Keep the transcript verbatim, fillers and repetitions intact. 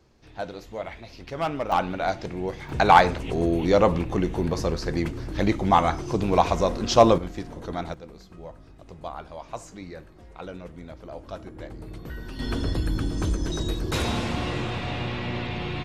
هذا الأسبوع رح نحكي كمان مرة عن مرآة الروح العين، ويا رب الكل يكون بصره سليم. خليكم معنا، خذوا ملاحظات إن شاء الله بنفيدكم كمان هذا الأسبوع. أطباء على الهواء حصريا على نورمينا في الأوقات الثانية.